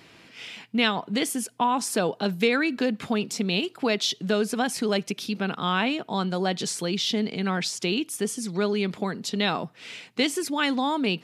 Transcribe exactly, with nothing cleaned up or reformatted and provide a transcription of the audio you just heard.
Now, this is also a very good point to make, which those of us who like to keep an eye on the legislation in our states, this is really important to know. This is why lawmakers